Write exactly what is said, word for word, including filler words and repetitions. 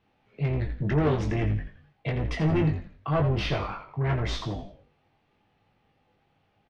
in Droylsden and attended Audenshaw Grammar School.